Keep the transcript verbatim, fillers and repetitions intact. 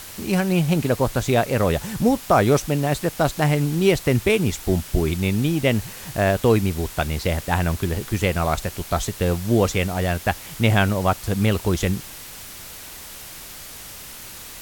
ihan niin henkilökohtaisia eroja. Mutta jos mennään sitten taas näihin miesten penispumppuihin, niin niiden ää, toimivuutta, niin sehän tähän on kyllä kyseenalaistettu taas sitten jo vuosien ajan, että nehän ovat melkoisen